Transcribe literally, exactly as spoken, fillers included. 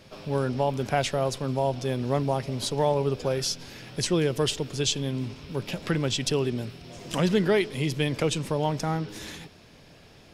We're involved in pass routes, we're involved in run blocking, so we're all over the place. It's really a versatile position, and we're pretty much utility men. Oh, he's been great. He's been coaching for a long time.